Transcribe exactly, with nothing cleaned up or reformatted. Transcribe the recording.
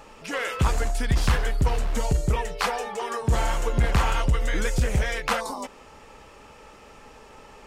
Yeah, hop into the Chevy, four door, blow drone, wanna ride with me, ride with me, let your head down.